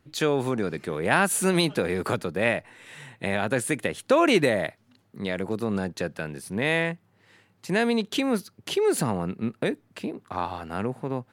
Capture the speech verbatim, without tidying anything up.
調不良で今日休みということで、えー、私関田一人でやることになっちゃったんですね。ちなみにキムキムさんはえキムああなるほど